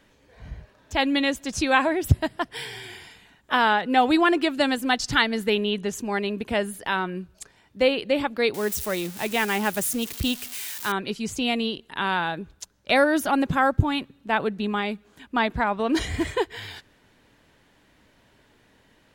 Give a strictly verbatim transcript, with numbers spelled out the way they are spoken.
ten minutes to two hours. uh, no, we want to give them as much time as they need this morning because um, they they have great words for you. Again, I have a sneak peek. Um, if you see any uh, errors on the PowerPoint, that would be my my problem.